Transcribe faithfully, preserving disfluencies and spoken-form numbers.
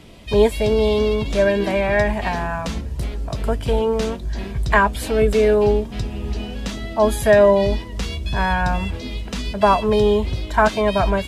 me singing here and there, um, cooking, apps review, also um, about me talking about my